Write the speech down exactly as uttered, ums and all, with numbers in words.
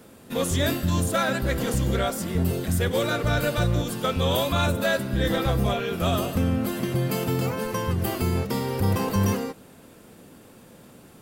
Si en tus arpegios su gracia hace volar barbatusca, no más despliega la falda.